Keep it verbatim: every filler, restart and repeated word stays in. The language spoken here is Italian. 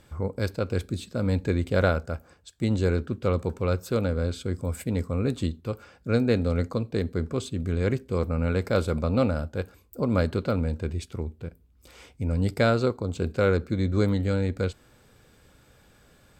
è stata esplicitamente dichiarata: spingere tutta la popolazione verso i confini con l'Egitto, rendendo nel contempo impossibile il ritorno nelle case abbandonate, ormai totalmente distrutte. In ogni caso, concentrare più di due milioni di persone